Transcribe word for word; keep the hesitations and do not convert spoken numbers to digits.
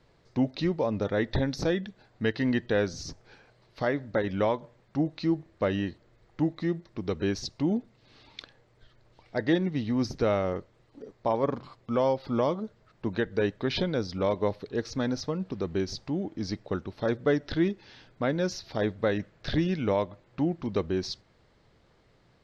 two cube on the right hand side, making it as five by log two cube by two cube to the base two. Again we use the power law of log to get the equation as log of x minus one to the base two is equal to five by three minus five by three log two to the base